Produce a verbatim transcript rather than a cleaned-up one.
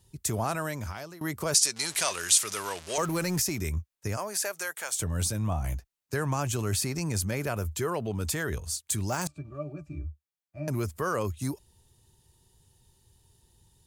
to honoring highly requested new colors for their award-winning seating, they always have their customers in mind. Their modular seating is made out of durable materials to last and grow with you. And with Burrow, you